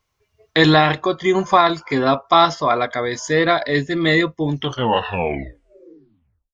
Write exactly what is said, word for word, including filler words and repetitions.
El arco triunfal que da paso a la cabecera es de medio punto rebajado.